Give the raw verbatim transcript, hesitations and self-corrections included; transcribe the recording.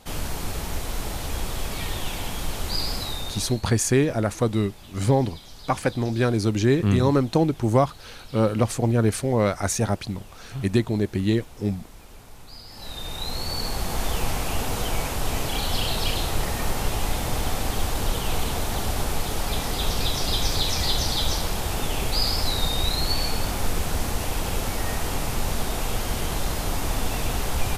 qui sont pressés à la fois de vendre parfaitement bien les objets mmh. et en même temps de pouvoir euh, leur fournir les fonds euh, assez rapidement. Et dès qu'on est payé, on...